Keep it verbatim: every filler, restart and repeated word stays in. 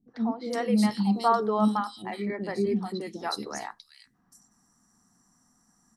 同学里面同胞多吗？还是本地同学比较多呀？